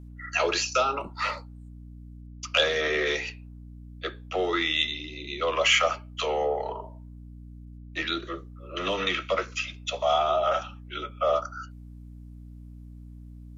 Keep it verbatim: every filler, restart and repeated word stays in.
Auristano, e, e poi ho lasciato il, non il partito ma il,